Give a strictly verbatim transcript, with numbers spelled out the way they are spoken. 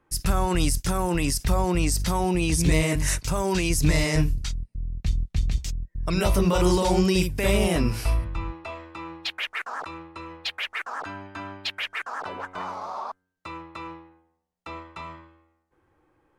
Ponies, ponies, ponies, ponies, man, ponies, man. I'm nothing but a lonely fan.